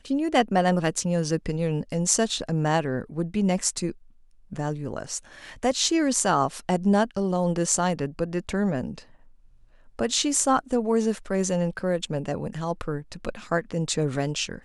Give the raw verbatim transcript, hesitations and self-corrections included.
He knew that Madame Ratignolle's opinion in such a matter would be next to valueless, that she herself had not alone decided but determined. But she sought the words of praise and encouragement that would help her to put heart into a venture.